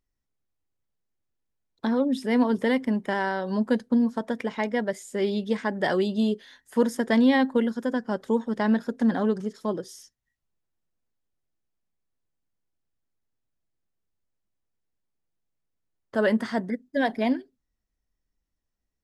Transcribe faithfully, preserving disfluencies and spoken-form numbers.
اهو مش زي ما قلت لك انت، ممكن تكون مخطط لحاجة بس يجي حد او يجي فرصة تانية، كل خططك هتروح وتعمل خطة من اول وجديد خالص. طب انت حددت مكان؟